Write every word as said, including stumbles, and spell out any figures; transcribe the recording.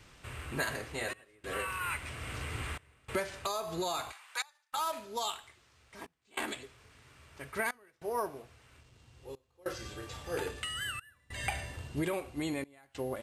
Nah, yeah, that either. Best of luck. Best of luck. God damn it. The grammar is horrible. Well, of course he's retarded. We don't mean any actual